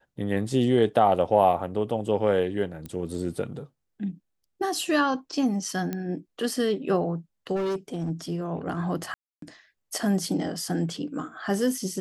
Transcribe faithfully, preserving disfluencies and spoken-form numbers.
你年纪越大的话，很多动作会越难做，这是真的。嗯，那需要健身，就是有多一点肌肉，然后才撑起你的身体吗？还是其实